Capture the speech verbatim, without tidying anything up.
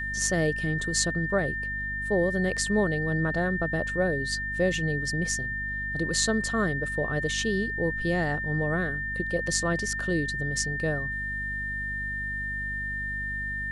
Say came to a sudden break, for the next morning when Madame Babette rose, Virginie was missing, and it was some time before either she or Pierre or Morin could get the slightest clue to the missing girl.